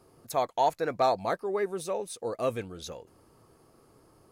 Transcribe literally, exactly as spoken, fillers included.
Talk often about microwave results or oven results.